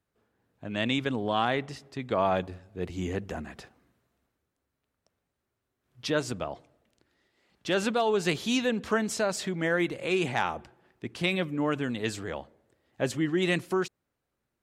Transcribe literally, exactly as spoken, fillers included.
and then even lied to God that he had done it. Jezebel. Jezebel was a heathen princess who married Ahab, the king of northern Israel. As we read in First